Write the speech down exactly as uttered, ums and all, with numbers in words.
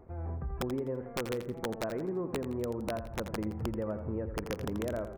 Уверен, что за эти полторы минуты мне удастся привести для вас несколько примеров